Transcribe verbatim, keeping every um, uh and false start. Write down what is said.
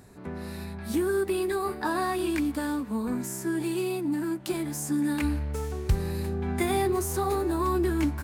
指の間をすり抜ける砂、でもその抜く